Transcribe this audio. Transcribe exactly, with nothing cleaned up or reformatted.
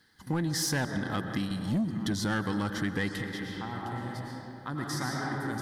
twenty-seven of the You Deserve a Luxury Vacation podcast. I'm excited because